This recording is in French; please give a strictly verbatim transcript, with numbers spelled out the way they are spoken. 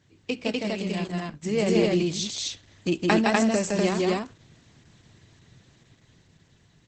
Ekaterina Dzealevich et Anastasia